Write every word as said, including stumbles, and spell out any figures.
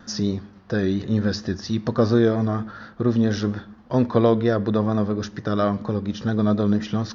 tej inwestycji. Pokazuje ona również, że onkologia, budowa nowego szpitala onkologicznego na Dolnym Śląsku